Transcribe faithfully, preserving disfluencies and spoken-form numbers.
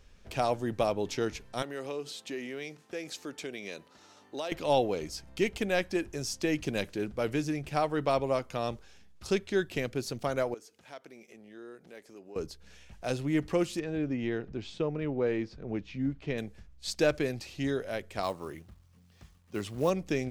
Calvary Bible Church. I'm your host, Jay Ewing. Thanks for tuning in. Like always, get connected and stay connected by visiting calvary bible dot com. Click your campus and find out what's happening in your neck of the woods. As we approach the end of the year, there's so many ways in which you can step in here at Calvary. There's one thing